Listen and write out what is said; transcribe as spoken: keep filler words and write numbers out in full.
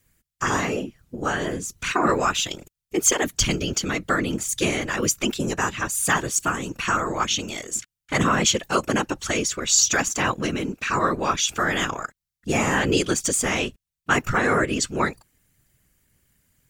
I was power washing. Instead of tending to my burning skin, I was thinking about how satisfying power washing is, and how I should open up a place where stressed-out women power wash for an hour. Yeah, needless to say, my priorities weren't